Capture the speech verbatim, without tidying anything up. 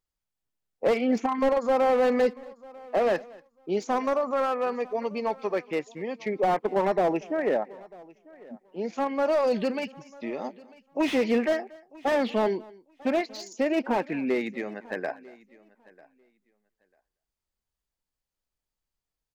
E insanlara zarar vermek, evet, insanlara zarar vermek onu bir noktada kesmiyor. Çünkü artık ona da alışıyor ya. İnsanları öldürmek istiyor. Bu şekilde en son süreç seri katilliliğe gidiyor mesela.